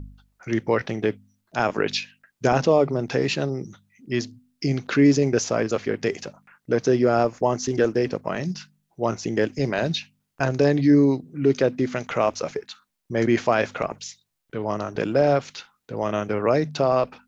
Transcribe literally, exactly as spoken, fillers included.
reporting the average. Data augmentation is increasing the size of your data. Let's say you have one single data point, one single image, and then you look at different crops of it, maybe five crops. The one on the left, the one on the right top,